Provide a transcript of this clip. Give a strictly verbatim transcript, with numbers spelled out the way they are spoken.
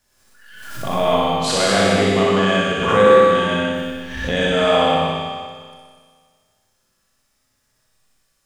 Um, so I got to give my man the credit, man. And um,